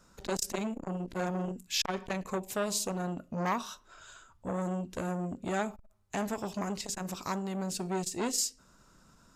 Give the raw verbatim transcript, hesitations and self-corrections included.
das Ding und ähm, schalt deinen Kopf aus, sondern mach und ähm, ja, einfach auch manches einfach annehmen, so wie es ist.